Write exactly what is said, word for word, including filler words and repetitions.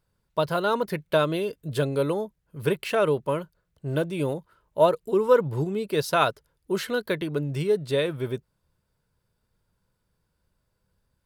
पथानामथिट्टा में जंगलों, वृक्षारोपण, नदियों और उर्वर भूमि के साथ उष्णकटिबंधीय जैव विविधता।